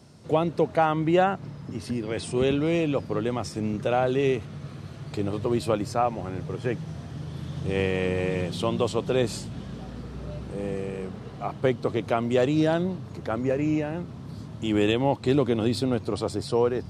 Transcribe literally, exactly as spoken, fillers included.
¿Cuánto cambia y si resuelve los problemas centrales que nosotros visualizamos en el proyecto? Eh, son dos o tres eh, aspectos que cambiarían, que cambiarían y veremos qué es lo que nos dicen nuestros asesores.